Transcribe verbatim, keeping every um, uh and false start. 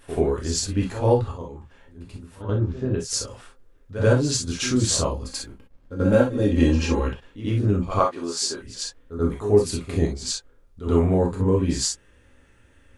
for it is to be called home and confined within itself. That is the true solitude, and that may be enjoyed even in populous cities and in the courts of kings, though more commodious